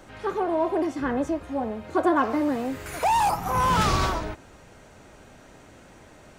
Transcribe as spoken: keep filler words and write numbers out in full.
ถ้าเขารู้ว่าคุณทชาไม่ใช่คนเขาจะรับได้ไหม